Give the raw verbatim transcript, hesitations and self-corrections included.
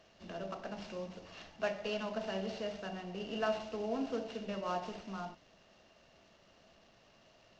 ఉంటారు పక్కన stones. But నేను ఒక సజెస్ట్ చేస్తానండి, ఇలా స్టోన్స్ వచ్చిండే వాచెస్ మా